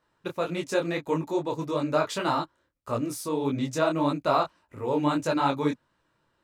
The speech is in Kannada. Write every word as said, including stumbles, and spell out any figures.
ಫರ್ನೀಚರ್ನೇ ಕೊಂಡ್ಕೋಬಹುದು ಅಂದಾಕ್ಷಣ ಕನ್ಸೋ ನಿಜಾನೋ ಅಂತ ರೋಮಾಂಚನ ಆಗೋಯ್ತು.